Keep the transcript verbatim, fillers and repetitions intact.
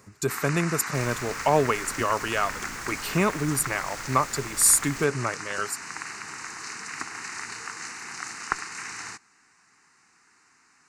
Defending this planet will always be our reality. We can't lose now, not to these stupid nightmares.